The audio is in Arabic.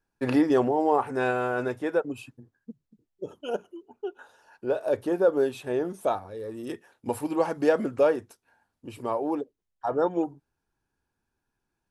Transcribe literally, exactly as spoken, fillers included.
ليه يا ماما إحنا أنا كده مش لأ، كده مش هينفع، يعني المفروض الواحد بيعمل diet مش معقولة حمام و